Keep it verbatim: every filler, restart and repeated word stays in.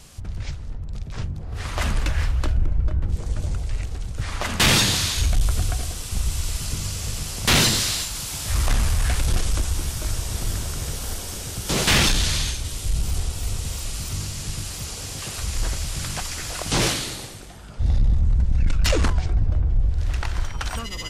Donovan